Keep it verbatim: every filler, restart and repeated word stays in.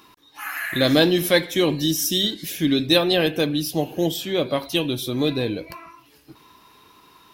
La manufacture d'Issy fut le dernier établissement conçu à partir de ce modèle.